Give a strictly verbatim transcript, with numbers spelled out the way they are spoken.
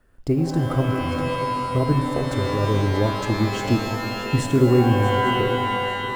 Dazed and confounded, Robin faltered rather than walked to reach Duke, who stood awaiting him with her.